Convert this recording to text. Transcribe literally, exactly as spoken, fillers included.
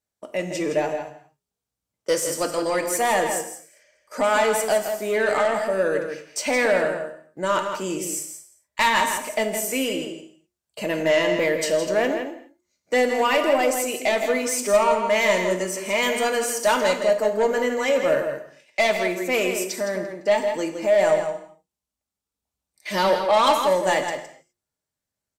and Judah. This is what the Lord says. Cries of fear are heard, terror, not peace. Ask and see. Can a man bear children? Then why do I see every strong man with his hands on his stomach like a woman in labor, every face turned deathly pale? How awful that